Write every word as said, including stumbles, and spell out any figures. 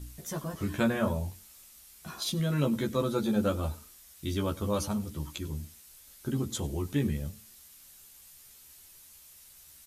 저건... 불편해요. 십 년을 넘게 떨어져 지내다가 이제 와 돌아와 사는 것도 웃기고. 그리고 저 올빼미예요.